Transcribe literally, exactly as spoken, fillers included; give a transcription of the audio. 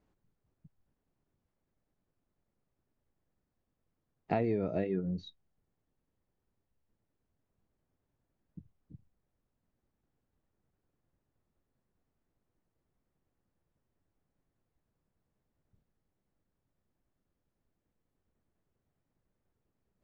ايوه ايوه ماشي.